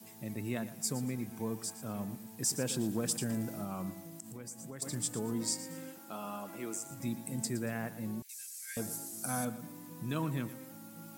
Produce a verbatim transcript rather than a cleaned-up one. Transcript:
and he had so many books, um, especially Western um, West, Western stories. Um, he was deep into that, and I've, I've known him